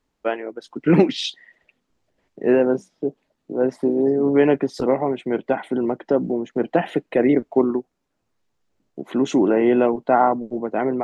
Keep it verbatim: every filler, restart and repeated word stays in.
يعني ما بسكتلوش. ايه ده بس. بس بيني وبينك الصراحة مش مرتاح في المكتب ومش مرتاح في الكارير كله، وفلوسه قليلة وتعب وبتعامل